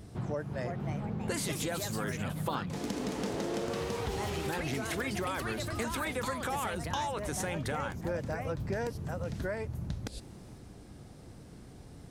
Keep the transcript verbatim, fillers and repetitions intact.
Coordinate. Coordinate. This is Jeff's version of fun. Managing three drivers in three different cars all at the same time. Good. That looked good. That looked great.